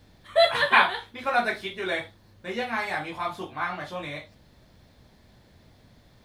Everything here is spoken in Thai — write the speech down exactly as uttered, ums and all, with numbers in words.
นี่ก็เราจะคิดอยู่เลยแล้วยังไงอ่ะมีความสุขมากไหมช่วงนี้